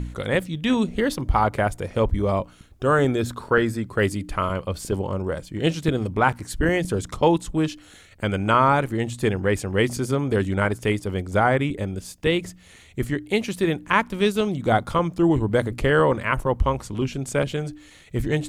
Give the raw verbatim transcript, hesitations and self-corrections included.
And if you do, here's some podcasts to help you out during this crazy, crazy time of civil unrest. If you're interested in the Black experience, there's Code Switch and The Nod. If you're interested in race and racism, there's United States of Anxiety and The Stakes. If you're interested in activism, you got Come Through with Rebecca Carroll and Afro Punk Solution Sessions. If you're interested